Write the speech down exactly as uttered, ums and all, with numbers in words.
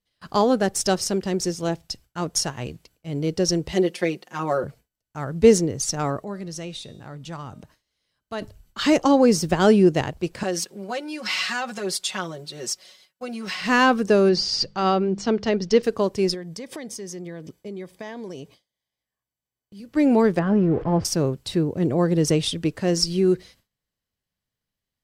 all of that stuff sometimes is left outside, and it doesn't penetrate our our business, our organization, our job. But I always value that, because when you have those challenges, when you have those um, sometimes difficulties or differences in your in your family, you bring more value also to an organization, because you